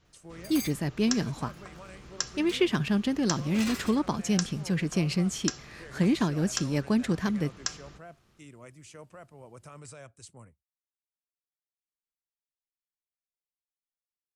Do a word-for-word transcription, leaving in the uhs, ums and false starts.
一直在边缘化。因为市场上针对老年人的除了保健品就是健身器，很少有企业关注他们的。